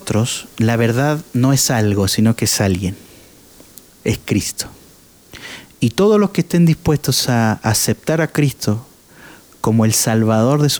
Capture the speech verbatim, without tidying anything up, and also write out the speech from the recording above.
nosotros la verdad no es algo, sino que es alguien. Es Cristo. Y todos los que estén dispuestos a aceptar a Cristo como el Salvador de su